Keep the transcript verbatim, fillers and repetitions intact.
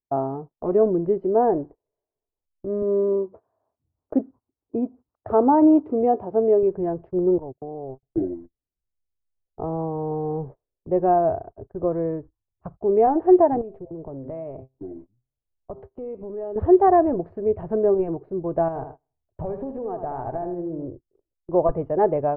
어려운 문제지만 음, 그, 이, 가만히 두면 다섯 명이 그냥 죽는 거고 음. 어, 내가 그거를 바꾸면 한 사람이 죽는 건데 음. 어떻게 보면 한 사람의 목숨이 다섯 명의 목숨보다 덜 소중하다라는 거가 되잖아. 내가